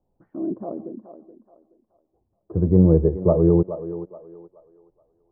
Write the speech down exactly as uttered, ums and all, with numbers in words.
intelligence. To begin with, it's like we always, like we always, like we always, like we always.